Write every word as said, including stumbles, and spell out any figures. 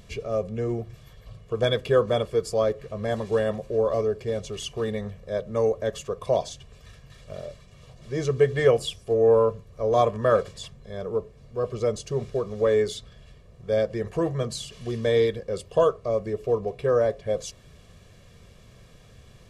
of new preventive care benefits like a mammogram or other cancer screening at no extra cost. Uh, these are big deals for a lot of Americans, and it re- represents two important ways that the improvements we made as part of the Affordable Care Act have